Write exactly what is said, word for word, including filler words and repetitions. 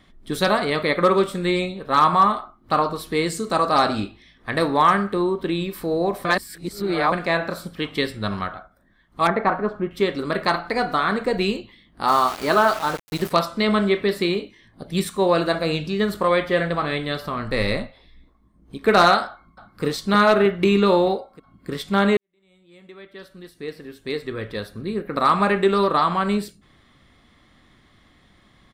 చూసారా ఎక్కడి వరకు వచ్చింది, రామ తర్వాత స్పేస్ తర్వాత ఆర్ఈ అంటే one two three four five six యాభై క్యారెక్టర్స్ స్ప్లిట్ చేసింది అనమాట. అంటే కరెక్ట్గా స్ప్లిట్ చేయట్లేదు. మరి కరెక్ట్గా దానికి అది ఎలా ఇది ఫస్ట్ నేమ్ అని చెప్పేసి తీసుకోవాలి, దానికి ఇంటెలిజెన్స్ ప్రొవైడ్ చేయాలంటే మనం ఏం చేస్తామంటే ఇక్కడ కృష్ణారెడ్డిలో కృష్ణాని రెడ్డిని ఏం డివైడ్ చేస్తుంది, స్పేస్ స్పేస్ డివైడ్ చేస్తుంది. ఇక్కడ రామారెడ్డిలో రామాని